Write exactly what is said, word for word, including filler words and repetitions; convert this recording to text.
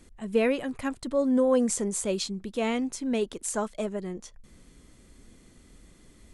A very uncomfortable gnawing sensation began to make itself evident.